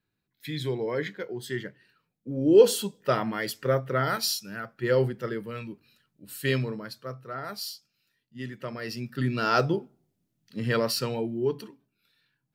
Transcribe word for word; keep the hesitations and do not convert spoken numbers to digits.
fisiológica, ou seja, o osso está mais para trás, né? A pelve está levando o fêmur mais para trás e ele está mais inclinado em relação ao outro.